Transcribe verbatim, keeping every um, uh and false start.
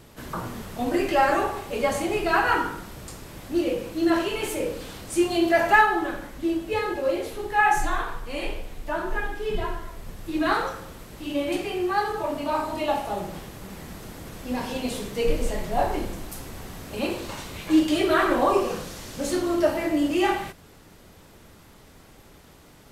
Hombre, claro, ella se negaba. Mire, imagínese, si mientras está una limpiando en su casa, ¿eh?, tan tranquila, y van y le meten mano por debajo de la falda. Imagínese usted qué desagradable. ¿Eh? ¿Y qué mano, oiga? No se puede hacer ni idea